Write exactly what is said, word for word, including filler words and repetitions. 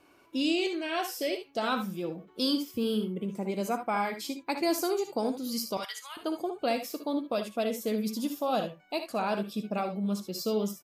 inaceitável. Enfim, brincadeiras à parte, a criação de contos e histórias não é tão complexo quando pode parecer visto de fora. É claro que para algumas pessoas